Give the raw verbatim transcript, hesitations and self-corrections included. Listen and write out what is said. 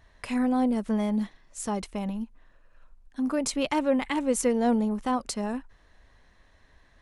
Caroline Evelyn, sighed Fanny. I'm going to be ever and ever so lonely without her.